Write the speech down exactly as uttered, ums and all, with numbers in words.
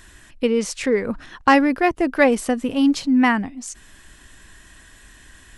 It is true, I regret the grace of the ancient manners.